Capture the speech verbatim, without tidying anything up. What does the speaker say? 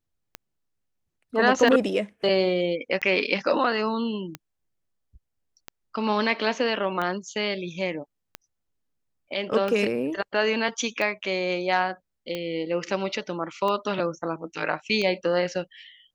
Quiero ¿Cómo, hacer cómo iría? de, ok, es como de un, como una clase de romance ligero. Ok, Entonces, trata de una chica que ya eh, le gusta mucho tomar fotos, le gusta la fotografía y todo eso.